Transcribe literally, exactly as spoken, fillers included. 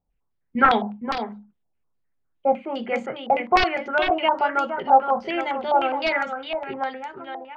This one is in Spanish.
No, no. Que sí, que, que sí, el pollo tú lo tiras cuando lo cocinas y todo lo hierves y lo liamos.